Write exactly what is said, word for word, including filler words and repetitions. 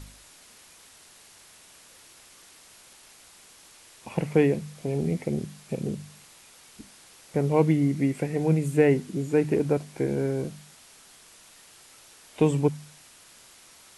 حرفيا فاهمني. كان يعني كان هو بي بيفهموني ازاي ازاي تقدر ت- تظبط